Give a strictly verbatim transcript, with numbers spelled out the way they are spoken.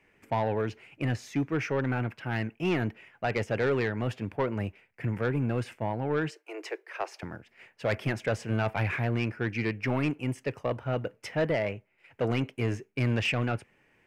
followers in a super short amount of time. And like I said earlier, most importantly, converting those followers into customers. So I can't stress it enough. I highly encourage you to join Insta Club Hub today. The link is in the show notes.